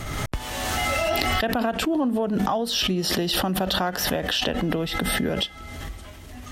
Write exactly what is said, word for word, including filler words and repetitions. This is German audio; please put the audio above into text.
Reparaturen wurden ausschließlich von Vertragswerkstätten durchgeführt.